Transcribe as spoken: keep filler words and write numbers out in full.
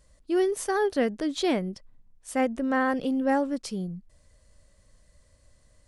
"You insulted the gent," said the man in velveteen.